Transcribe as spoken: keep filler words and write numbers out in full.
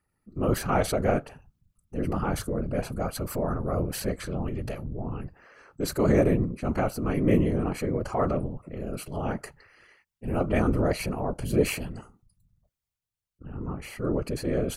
most highest I got, there's my high score. The best I've got so far in a row was six. I only did that one. Let's go ahead and jump out to the main menu, and I'll show you what the hard level is like in an up-down direction or position. I'm not sure what this is.